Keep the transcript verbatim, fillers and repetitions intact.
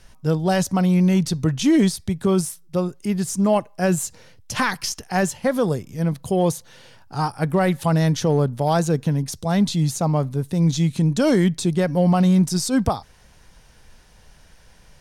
the less money you need to produce because the, it is not as taxed as heavily. And of course, uh, a great financial advisor can explain to you some of the things you can do to get more money into super.